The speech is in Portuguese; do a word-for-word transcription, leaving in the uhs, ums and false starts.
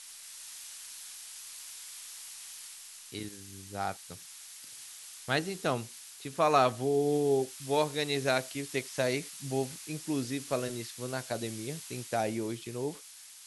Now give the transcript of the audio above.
Exato. Mas então, te falar, vou, vou organizar aqui, vou ter que sair. Vou, inclusive, falando nisso, vou na academia, tentar ir hoje de novo.